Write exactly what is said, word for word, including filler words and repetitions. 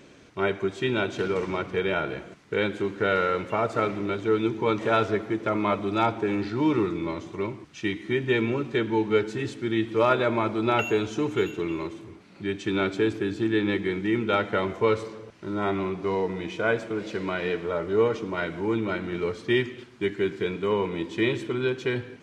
mai puțin a celor materiale. Pentru că în fața lui Dumnezeu nu contează cât am adunat în jurul nostru, ci cât de multe bogății spirituale am adunat în sufletul nostru. Deci în aceste zile ne gândim dacă am fost în anul două mii șaisprezece mai evlavioși, mai buni, mai milostivi decât în două mii cincisprezece,